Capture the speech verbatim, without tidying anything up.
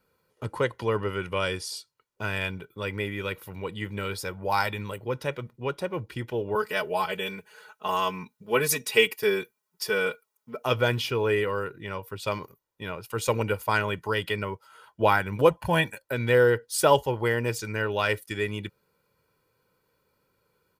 a quick blurb of advice and like maybe like from what you've noticed at Wyden, like what type of what type of people work at Wyden? Um, what does it take to to eventually, or you know, for some, you know, for someone to finally break into Wyden? What point in their self awareness in their life do they need to